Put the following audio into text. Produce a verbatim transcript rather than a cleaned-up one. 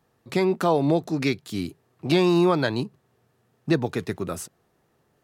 喧嘩を目撃、原因は何でボケてください。